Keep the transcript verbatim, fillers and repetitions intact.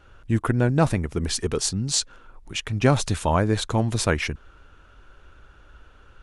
You can know nothing of the Miss Ibbotsons which can justify this conversation.